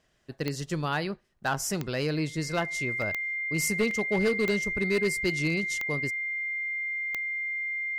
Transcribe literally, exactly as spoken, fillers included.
treze de maio, da Assembleia Legislativa. O incidente ocorreu durante o primeiro expediente, quando